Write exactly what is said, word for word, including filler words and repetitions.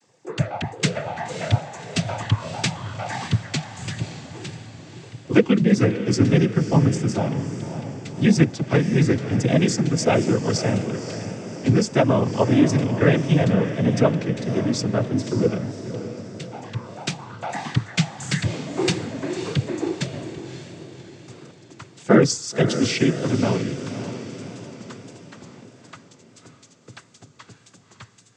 Liquid Music is a MIDI performance designer. Use it to play music into any synthesizer or sampler. In this demo, I'll be using a grand piano and a drum kit to give you some reference to rhythm. First, sketch the shape of the melody.